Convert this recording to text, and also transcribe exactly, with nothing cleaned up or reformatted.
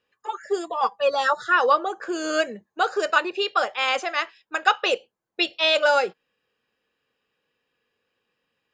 ก็คือบอกไปแล้วค่ะว่าเมื่อคืน เมื่อคืนตอนที่พี่เปิดแอร์ใช่ไหม มันก็ปิด ปิดเองเลย